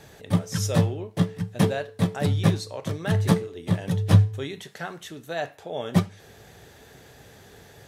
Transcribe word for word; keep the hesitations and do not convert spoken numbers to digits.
in my soul, and that I use automatically. And for you to come to that point,